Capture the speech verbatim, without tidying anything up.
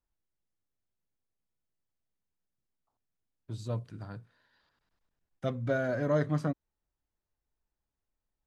بالظبط ده حقيقي. طب آه، ايه رايك مثلا؟